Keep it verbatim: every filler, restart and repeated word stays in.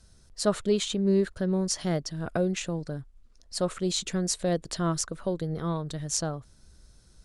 Softly she moved Clemence's head to her own shoulder. Softly she transferred the task of holding the arm to herself.